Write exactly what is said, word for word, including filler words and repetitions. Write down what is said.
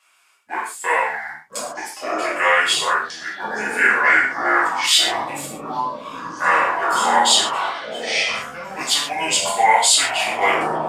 with um, with poltergeist. I believe it. I've never seen it before. Uh, a classic. It's one of those classics, like,